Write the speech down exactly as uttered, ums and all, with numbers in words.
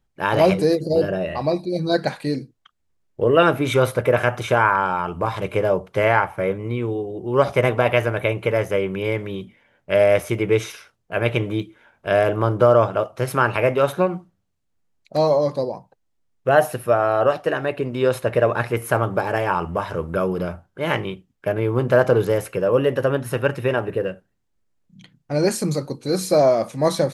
قعدة عملت حلوة، ايه لا طيب؟ رايقة. عملت ايه هناك؟ احكي لي. والله ما فيش يا اسطى، كده خدت ساعة على البحر كده وبتاع فاهمني، و... ورحت هناك بقى كذا مكان كده زي ميامي، آه سيدي بشر، الأماكن دي، آه المندرة، لو تسمع عن الحاجات دي أصلا. اه اه طبعا. بس فروحت الأماكن دي يا اسطى كده، وأكلة سمك بقى رايقة على البحر، والجو ده يعني كانوا يومين ثلاثة لزاز كده. قول لي أنت، طب أنت سافرت فين قبل كده؟ انا لسه مز... كنت لسه في مصيف